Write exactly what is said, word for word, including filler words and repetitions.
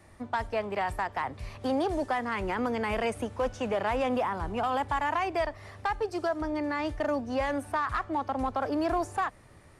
dampak yang dirasakan. Ini bukan hanya mengenai resiko cedera yang dialami oleh para rider, tapi juga mengenai kerugian saat motor-motor ini rusak.